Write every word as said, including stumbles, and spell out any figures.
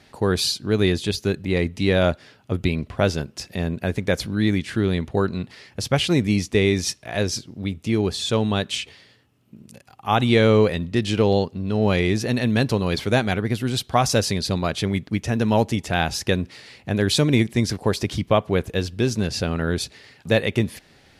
course really is just the, the idea of being present. And I think that's really, truly important, especially these days as we deal with so much audio and digital noise and, and mental noise for that matter, because we're just processing it so much and we we tend to multitask. And, and there's so many things, of course, to keep up with as business owners that it can